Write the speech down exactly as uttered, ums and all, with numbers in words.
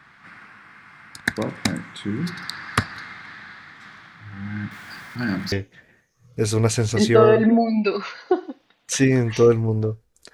twelve point two. Es una sensación. En todo el mundo. Sí, en todo el mundo.